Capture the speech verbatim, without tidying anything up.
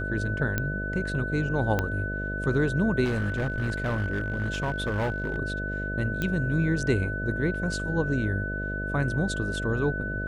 workers in turn takes an occasional holiday, for there is no day in the Japanese calendar when the shops are all closed, and even New Year's Day, the great festival of the year, finds most of the stores open.